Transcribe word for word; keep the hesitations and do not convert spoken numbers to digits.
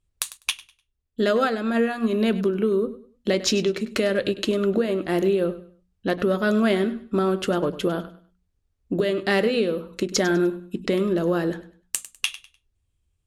Lawala ma rangine bulu lacido kiketo i kin gweng aryo latwok angwen ma ocwak ocwak. Gweng aryo kicano iteng lawala.